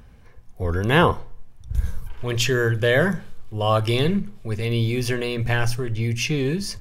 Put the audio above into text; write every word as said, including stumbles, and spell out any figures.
Order now. Once you're there, log in with any username password you choose.